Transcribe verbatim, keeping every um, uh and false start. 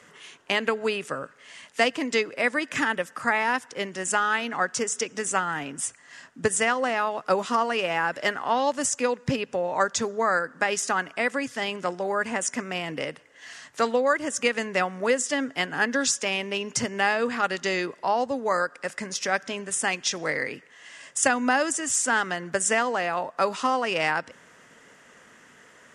and a weaver. They can do every kind of craft and design artistic designs. Bezalel, Oholiab, and all the skilled people are to work based on everything the Lord has commanded. The Lord has given them wisdom and understanding to know how to do all the work of constructing the sanctuary. So Moses summoned Bezalel, Oholiab,